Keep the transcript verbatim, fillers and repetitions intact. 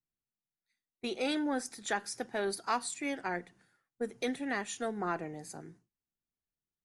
The aim was to juxtapose Austrian art with international modernism.